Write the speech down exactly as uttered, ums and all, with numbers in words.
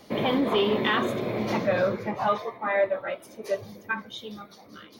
Kenzie asked Echo to help acquire the rights to the Takashima coal mine.